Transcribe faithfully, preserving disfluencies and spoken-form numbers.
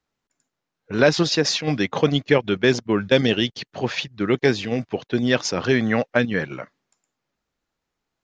L'Association des chroniqueurs de baseball d'Amérique profite de l'occasion pour tenir sa réunion annuelle.